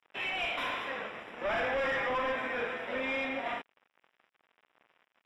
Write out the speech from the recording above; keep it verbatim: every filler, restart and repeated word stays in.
Right away, you're going into this clean